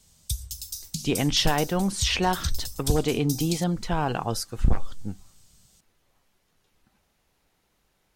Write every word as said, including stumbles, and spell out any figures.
Die Entscheidungsschlacht wurde in diesem Tal ausgefochten.